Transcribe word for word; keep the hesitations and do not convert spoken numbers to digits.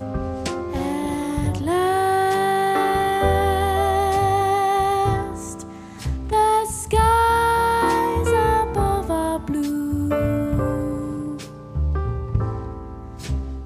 At last, the skies above are blue.